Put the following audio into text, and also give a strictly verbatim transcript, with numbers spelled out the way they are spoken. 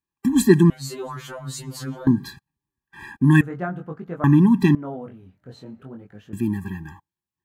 dus de Dumnezeu așa în simțământ. Noi vedeam după câteva minute nori că se întunecă și vine vremea.